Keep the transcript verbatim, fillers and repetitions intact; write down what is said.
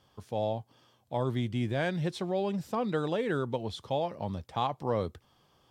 fall. R V D then hits a rolling thunder later, but was caught on the top rope.